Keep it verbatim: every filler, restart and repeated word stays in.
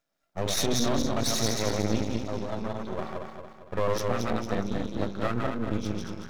El sínon va ser reduït a la mà actual, però es va mantenir la crònica original.